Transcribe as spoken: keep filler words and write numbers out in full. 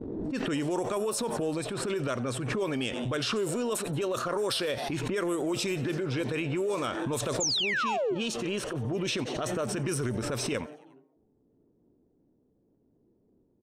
То его руководство полностью солидарно с учеными. Большой вылов – дело хорошее и в первую очередь для бюджета региона. Но в таком случае есть риск в будущем остаться без рыбы совсем.